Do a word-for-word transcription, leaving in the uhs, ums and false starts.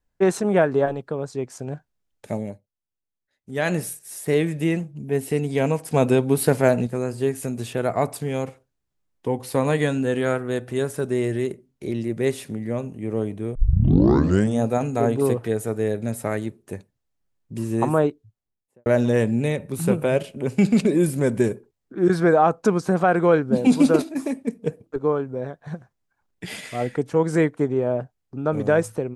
Resim geldi yani Nicholas Jackson'ı. Tamam. Yani sevdiğin ve seni yanıltmadığı bu sefer Nicholas Jackson dışarı atmıyor. doksana gönderiyor ve piyasa değeri elli beş milyon euroydu. Dünyadan daha yüksek Bu. piyasa değerine sahipti. Bizi Ama sevenlerini bu sefer üzmedi. üzmedi. Attı bu sefer gol be. Bu da gol be. Harika, çok zevkliydi ya. Bundan bir daha Tamam. isterim.